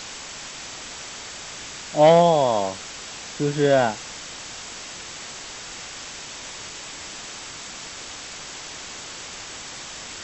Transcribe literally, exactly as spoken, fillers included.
哦，就是